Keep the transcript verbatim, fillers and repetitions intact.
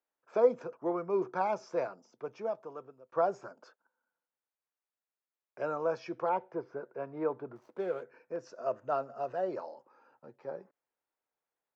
Faith will remove past sins, but you have to live in the present. And unless you practice it and yield to the Spirit, it's of none avail. Okay?